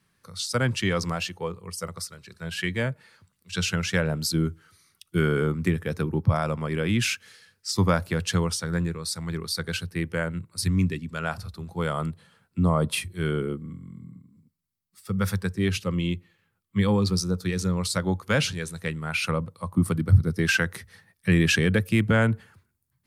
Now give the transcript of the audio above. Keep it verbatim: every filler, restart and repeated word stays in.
a szerencséje, az másik országnak a szerencsétlensége, és ez sajnos jellemző Dél-Kelet-Európa államaira is. Szlovákia, Csehország, Lengyelország, Magyarország esetében azért mindegyikben láthatunk olyan nagy ö, befektetést, ami, ami ahhoz vezetett, hogy ezen országok versenyeznek egymással a, a külföldi befektetések elérése érdekében.